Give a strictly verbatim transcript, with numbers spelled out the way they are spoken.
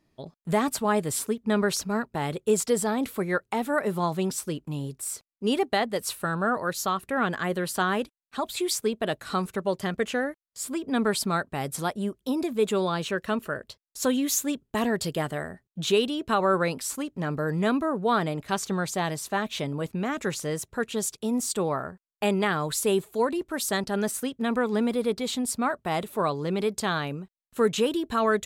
That's why the Sleep Number Smart Bed is designed for your ever-evolving sleep needs. Need a bed that's firmer or softer on either side? Helps you sleep at a comfortable temperature? Sleep Number Smart Beds let you individualize your comfort, so you sleep better together. J D Power ranks Sleep Number number one in customer satisfaction with mattresses purchased in-store. And now save forty percent on the Sleep Number Limited Edition Smart Bed for a limited time. For J D Power